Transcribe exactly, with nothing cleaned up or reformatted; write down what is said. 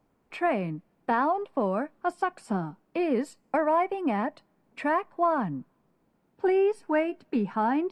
Train bound for Asakusa is arriving at track one. Please wait behind